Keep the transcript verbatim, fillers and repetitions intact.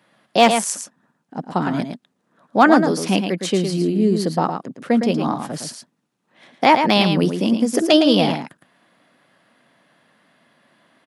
S upon it, one of those handkerchiefs you use about the printing office. That man, we think, is a maniac.